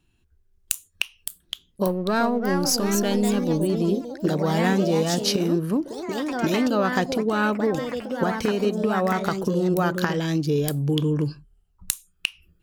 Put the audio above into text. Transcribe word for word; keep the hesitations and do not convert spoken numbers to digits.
Obubaawo bunsondannya bubiri nga bwa langi eya kyenvu naye nga wakati waabwo wateereddwawo akakulungu aka langi eya bbululu.